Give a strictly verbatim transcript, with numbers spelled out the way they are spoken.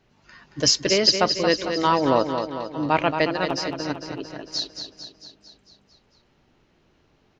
Després va poder tornar a Olot, on va reprendre les seves activitats.